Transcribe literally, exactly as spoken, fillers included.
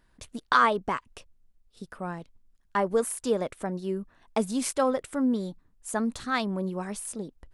the eye back," he cried. "I will steal it from you, as you stole it from me, some time when you are asleep."